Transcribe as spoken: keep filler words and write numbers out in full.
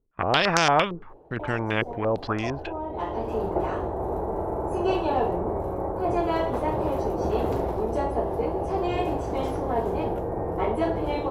I have, returned Nick, well pleased.